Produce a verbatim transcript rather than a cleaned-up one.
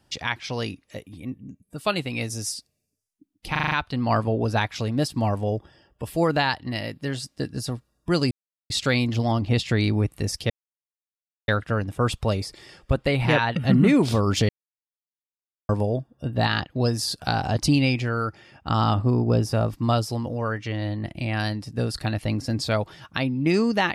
actually, uh, the funny thing is, is Captain Marvel was actually Miss Marvel before that, and uh, there's there's a really strange long history with this character in the first place. But they had yep. a new version of Marvel that was uh, a teenager uh, who was of Muslim origin and those kind of things, and so I knew that